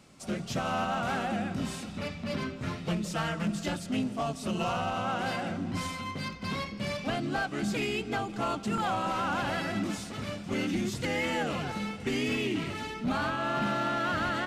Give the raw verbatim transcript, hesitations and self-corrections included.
The chimes, when sirens just mean false alarms, when lovers heed no call to arms, will you still be mine?